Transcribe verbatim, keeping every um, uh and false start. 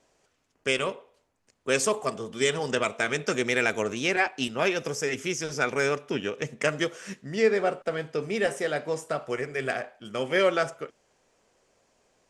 Pero eso es cuando tú tienes un departamento que mira la cordillera y no hay otros edificios alrededor tuyo. En cambio, mi departamento mira hacia la costa, por ende la- no veo las,